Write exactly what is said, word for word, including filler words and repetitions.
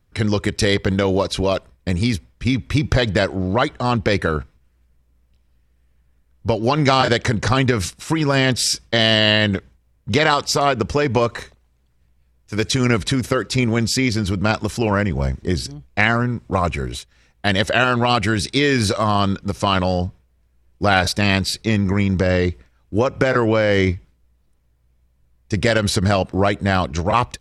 can look at tape and know what's what. And he's he he pegged that right on Baker. But one guy that can kind of freelance and get outside the playbook to the tune of two thirteen-win seasons with Matt LaFleur anyway is Aaron Rodgers. And if Aaron Rodgers is on the final last dance in Green Bay, what better way to get him some help right now? Dropped